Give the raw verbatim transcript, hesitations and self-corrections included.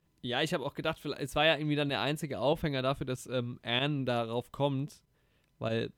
Ja, ich habe auch gedacht, es war ja irgendwie dann der einzige Aufhänger dafür, dass ähm, Anne darauf kommt, weil